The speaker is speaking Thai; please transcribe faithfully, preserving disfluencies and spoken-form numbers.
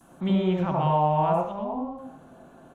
มีค่ะบอส